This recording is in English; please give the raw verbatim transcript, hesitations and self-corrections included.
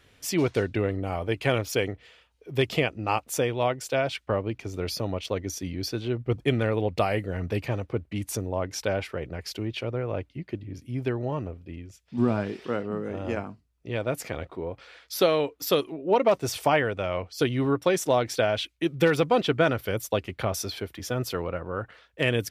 see what they're doing now. They kind of saying they can't not say Logstash probably because there's so much legacy usage of, but in their little diagram, they kind of put Beats and Logstash right next to each other. Like you could use either one of these. Right, right, right, right. Uh, yeah. Yeah, that's kind of cool. So, so what about this Fire though? So you replace Logstash. It, there's a bunch of benefits, like it costs us fifty cents or whatever, and it's